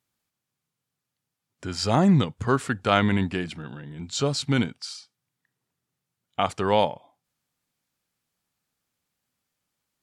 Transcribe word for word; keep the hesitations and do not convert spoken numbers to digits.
Design the perfect diamond engagement ring in just minutes. After all,